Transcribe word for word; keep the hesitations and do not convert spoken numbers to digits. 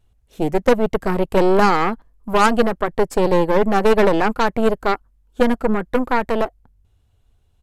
எதிர்த்த வீட்டுக்காரிக்கெல்லாம் வாங்கின பட்டு சேலைகள் நகைகள் எல்லாம் காட்டியிருக்கா, எனக்கு மட்டும் காட்டல.